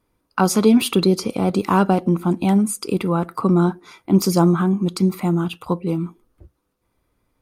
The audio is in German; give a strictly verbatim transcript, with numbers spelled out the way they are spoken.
Außerdem studierte er die Arbeiten von Ernst Eduard Kummer im Zusammenhang mit dem Fermat-Problem.